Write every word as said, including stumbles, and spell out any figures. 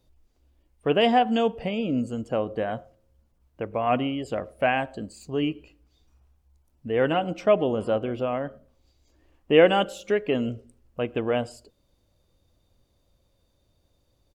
For they have no pains until death. Their bodies are fat and sleek. They are not in trouble as others are. They are not stricken like the rest.